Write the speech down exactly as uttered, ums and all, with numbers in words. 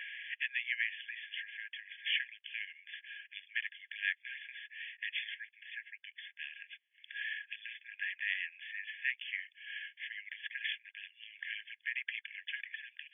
and the U S list is referred to as the Sherlock Holmes of medical diagnosis, and she's written several books about it. A listener named Anne says, thank you for your discussion about long COVID. Many people, including some doctors,